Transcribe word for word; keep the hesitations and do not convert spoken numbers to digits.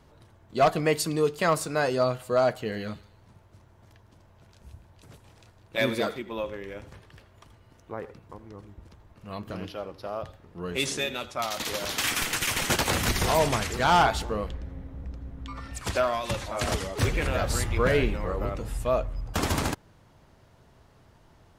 Y'all can make some new accounts tonight, y'all, for I care, y'all. Hey, we got people over here, yeah. Like, I'm coming. No, I'm coming. Shot up top. Royce. He's sitting up top, yeah. Oh my gosh, bro. They're all up top. We can uh, bring sprayed, bro. What the fuck?